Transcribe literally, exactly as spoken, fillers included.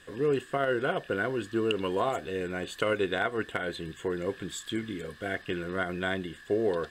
really fired up, and I was doing them a lot, and I started advertising for an open studio back in around ninety-four.